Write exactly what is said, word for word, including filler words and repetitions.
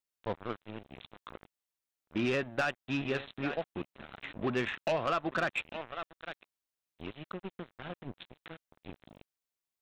Poprosím Vysokovi. Běda ti, jestli ochutnáš, budeš o hlavu kratší. Jiříkovi to zdá ten příklad divný.